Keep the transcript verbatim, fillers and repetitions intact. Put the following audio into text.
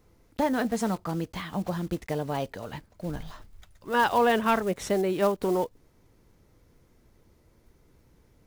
Tai no enpä sanokaan mitään. Onko hän pitkällä vai eikö ole? Kuunnellaan. Mä olen harmikseni joutunut